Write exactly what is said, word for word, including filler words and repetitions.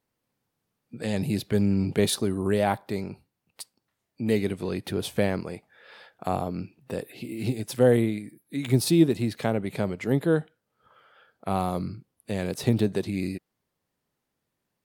and he's been basically reacting t- negatively to his family. Um, that he, it's very, you can see that he's kind of become a drinker. Um, and it's hinted that he